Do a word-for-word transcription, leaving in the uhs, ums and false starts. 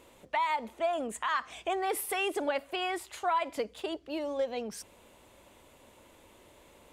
bad things, ha! In this season where fears tried to keep you living